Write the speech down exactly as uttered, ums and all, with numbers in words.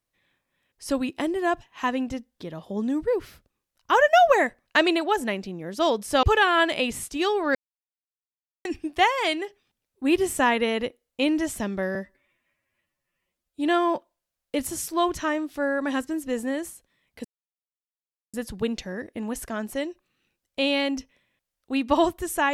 So we ended up having to get a whole new roof. Out of nowhere. I mean, it was nineteen years old, so put on a steel roof. And then we decided in December, you know, it's a slow time for my husband's business because it's winter in Wisconsin. And we both decided